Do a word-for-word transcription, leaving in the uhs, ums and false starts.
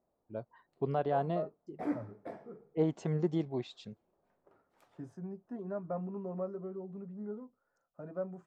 Bunlar yani eğitimli değil bu iş için. Kesinlikle, inan ben bunun normalde böyle olduğunu bilmiyordum. Hani ben bu